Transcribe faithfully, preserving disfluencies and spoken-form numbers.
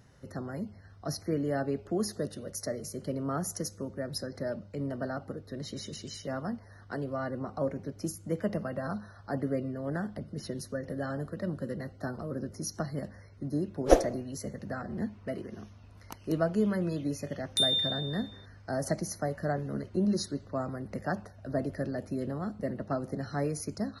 තමයි ඔස්ට්‍රේලියාවේ post graduate studies ඒ කියන්නේ masters programs වලට එන්න බලාපොරොත්තු වෙන ශිෂ්‍ය ශිෂ්‍යාවන් අනිවාර්යයෙන්ම අවුරුදු තිස් දෙකට වඩා අඩු වෙන්න ඕන admissions වලට දානකොට. මොකද නැත්නම් අවුරුදු තිස් පහ දී post study visa එකට දාන්න බැරි වෙනවා. ඒ වගේමයි මේ visa එකට apply කරන්න satisfy කරන්න ඕන English requirement එකත් වැඩි කරලා තියෙනවා. දැනට පවතින හය සිට